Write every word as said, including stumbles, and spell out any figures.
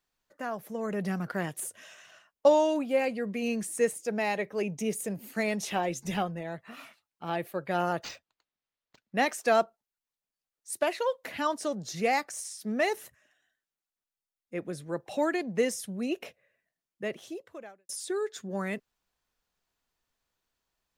Thou Florida Democrats. Oh, yeah, you're being systematically disenfranchised down there. I forgot. Next up, Special Counsel Jack Smith. It was reported this week that he put out a search warrant